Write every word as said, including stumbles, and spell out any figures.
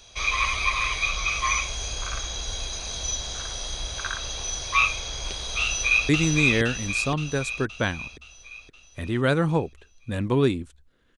leaving the air in some desperate bound, and he rather hoped than believed